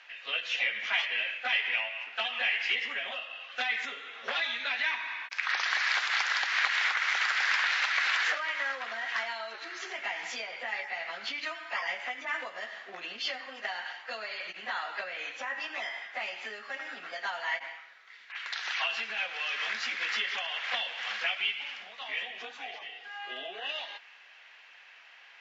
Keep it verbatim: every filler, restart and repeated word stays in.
和全派的代表当代杰出人物，再次欢迎大家。此外呢，我们还要衷心的感谢在百忙之中赶来参加我们武林盛会的各位领导、各位嘉宾们，再一次欢迎你们的到来。好，现在我荣幸的介绍到场嘉宾，袁中部吴。